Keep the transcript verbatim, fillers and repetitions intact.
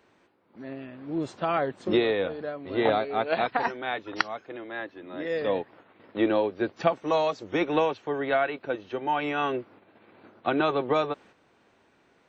Man, we was tired too. Yeah, yeah, I, I, I can imagine, you know, I can imagine. Like, yeah. So, you know, the tough loss, big loss for Riyadi, because Jamar Young, another brother.